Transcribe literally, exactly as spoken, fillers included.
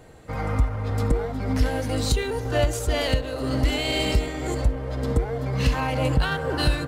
Cause the truth is settled in, hiding under